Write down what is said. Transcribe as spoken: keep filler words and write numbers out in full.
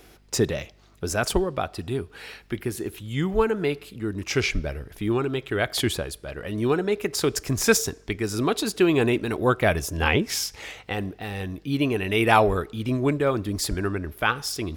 today. Because that's what we're about to do. Because if you want to make your nutrition better, if you want to make your exercise better, and you want to make it so it's consistent, because as much as doing an eight-minute workout is nice, and, and eating in an eight-hour eating window and doing some intermittent fasting and